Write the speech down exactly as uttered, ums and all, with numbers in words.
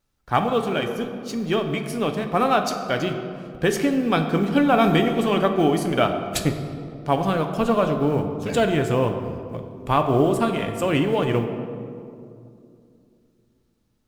가무노 슬라이스, 심지어 믹스넛에 바나나 칩까지 베스킨만큼 현란한 메뉴 구성을 갖고 있습니다. 바보상회가 커져가지고 술자리에서 바보상회, 썰이원 이런